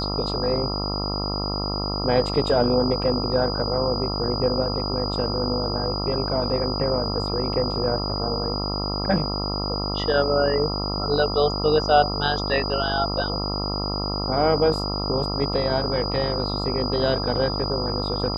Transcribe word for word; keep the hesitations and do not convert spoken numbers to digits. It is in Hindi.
कुछ नहीं, मैच के चालू होने का इंतजार कर रहा हूँ। अभी थोड़ी देर बाद एक मैच चालू होने वाला है आईपीएल का, आधे घंटे बाद, बस वही का इंतजार कर रहा हूँ भाई। अच्छा भाई, मतलब दोस्तों के साथ मैच देख रहे हैं आप हैं? हाँ बस दोस्त भी तैयार बैठे हैं, बस उसी का इंतजार कर रहे थे, तो मैंने सोचा